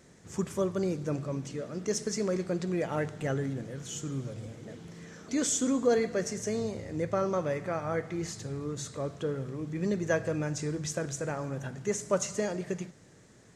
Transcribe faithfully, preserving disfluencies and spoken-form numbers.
Footfall पनि एकदम कम थियो। अनि त्यसपछि मैले कन्टेम्पोरेरी आर्ट ग्यालरी भनेर सुरु गरेँ होइन। त्यो सुरु गरेपछि चाहिँ नेपालमा भएका आर्टिस्टहरू, स्कल्प्टरहरू, विभिन्न विधाका मान्छेहरू बिस्तारै बिस्तारै आउन थाले। त्यसपछि चाहिँ अलिकति